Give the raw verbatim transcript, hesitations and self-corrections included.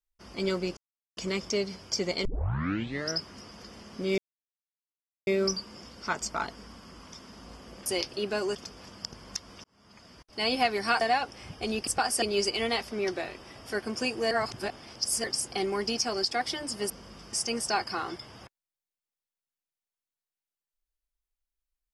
and you'll be connected to the your new, new hotspot. It's an e-boat lift. Now you have your hot set up, and you can spot and use the internet from your boat. For a complete list and more detailed instructions, visit stings dot com.